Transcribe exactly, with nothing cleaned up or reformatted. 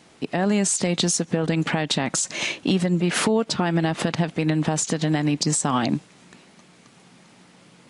the earliest stages of building projects, even before time and effort have been invested in any design.